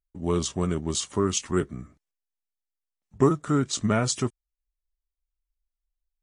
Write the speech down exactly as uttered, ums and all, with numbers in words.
was when it was first written. Burckert's masterful